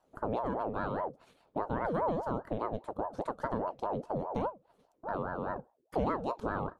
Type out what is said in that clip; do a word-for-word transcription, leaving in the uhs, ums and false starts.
미안한데 이걸 하면서 근력이 조금 부족하다는 느낌이 드는데 근력이 더